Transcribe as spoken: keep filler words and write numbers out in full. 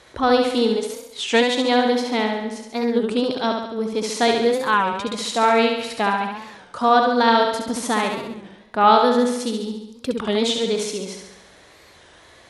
Polyphemus, stretching out his hands and looking up with his sightless eye to the starry sky, called aloud to Poseidon, god of the sea, to punish Odysseus.